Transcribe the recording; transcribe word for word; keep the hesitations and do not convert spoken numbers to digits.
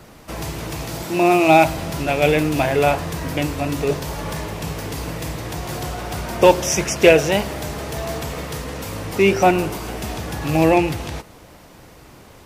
मला नागालैंड महिला बैंक मान तो टॉप सिक्सटी আছে तीखन मरम